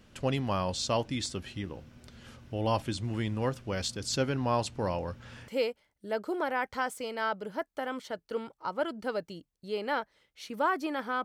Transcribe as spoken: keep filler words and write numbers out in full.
twenty miles southeast of Hilo. Olaf is moving northwest at seven miles per hour. लघुमराठासेना बृहत्तरं शत्रुम् अवरुद्धवती, yen शिवाजिनः